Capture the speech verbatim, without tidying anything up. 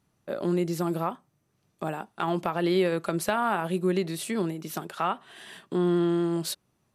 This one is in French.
euh, on est des ingrats. Voilà, à en parler euh, comme ça, à rigoler dessus, on est des ingrats. On